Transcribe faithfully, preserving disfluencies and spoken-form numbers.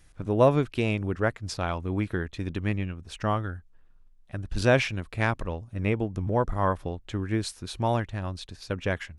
For the love of gain would reconcile the weaker to the dominion of the stronger, and the possession of capital enabled the more powerful to reduce the smaller towns to subjection.